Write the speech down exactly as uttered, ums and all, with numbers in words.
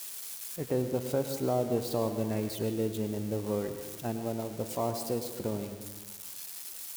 It is the fifth largest organized religion in the world and one of the fastest growing.